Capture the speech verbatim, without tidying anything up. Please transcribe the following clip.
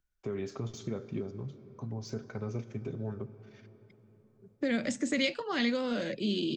teorías conspirativas, ¿no? Como cercanas al fin del mundo. Pero es que sería como algo